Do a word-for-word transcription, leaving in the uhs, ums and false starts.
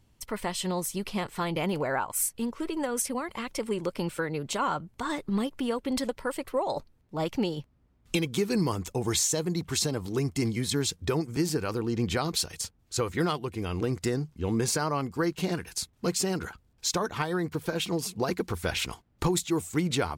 Professionals you can't find anywhere else, including those who aren't actively looking for a new job, but might be open to the perfect role, like me. In a given month, over seventy percent of LinkedIn users don't visit other leading job sites. So if you're not looking on LinkedIn, you'll miss out on great candidates, like Sandra. Start hiring professionals like a professional. Post your free job